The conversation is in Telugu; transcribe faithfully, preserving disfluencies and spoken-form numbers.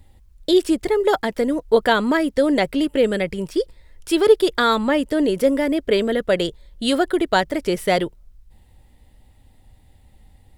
ఈ చిత్రంలో అతను ఒక అమ్మాయితో నకిలీ ప్రేమ నటించి, చివరికి ఆ అమ్మాయితో నిజంగానే ప్రేమలో పడే యువకుడి పాత్ర చేశారు.